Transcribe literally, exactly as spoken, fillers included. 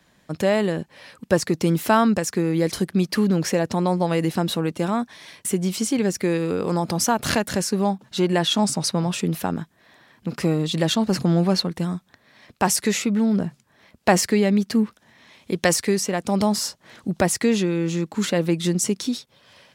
un tel, ou parce que t'es une femme, parce qu'il y a le truc MeToo, donc c'est la tendance d'envoyer des femmes sur le terrain. C'est difficile parce qu'on entend ça très très souvent. J'ai de la chance, en ce moment, je suis une femme. Donc euh, j'ai de la chance parce qu'on m'envoie sur le terrain. Parce que je suis blonde, parce qu'il y a MeToo, et parce que c'est la tendance, ou parce que je, je couche avec je ne sais qui.